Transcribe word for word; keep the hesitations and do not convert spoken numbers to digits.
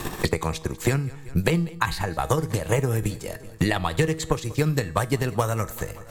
De construcción, ven a Salvador Guerrero Hevilla, la mayor exposición del Valle del Guadalhorce.